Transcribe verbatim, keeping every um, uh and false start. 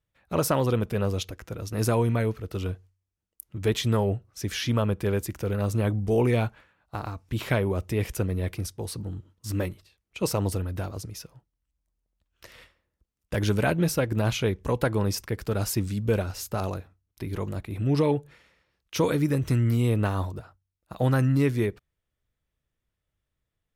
Ale samozrejme tie nás až tak teraz nezaujímajú, pretože väčšinou si všímame tie veci, ktoré nás nejak bolia a pichajú a tie chceme nejakým spôsobom zmeniť. Čo samozrejme dáva zmysel. Takže vráťme sa k našej protagonistke, ktorá si vyberá stále tých rovnakých mužov, čo evidentne nie je náhoda. A ona nevie,